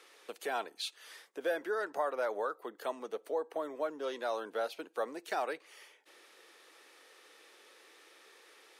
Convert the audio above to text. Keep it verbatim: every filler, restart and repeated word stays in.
of counties. The Van Buren part of that work would come with a four point one million dollars investment from the county